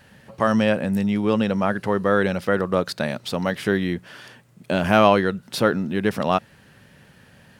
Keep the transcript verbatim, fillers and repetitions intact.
permit, and then you will need a migratory bird and a federal duck stamp. So make sure you uh, have all your certain your different licenses.